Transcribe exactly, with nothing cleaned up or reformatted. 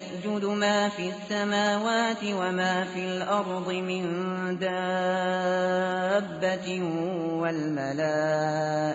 يسجد ما في السماوات وما في الأرض من دابة والملائكة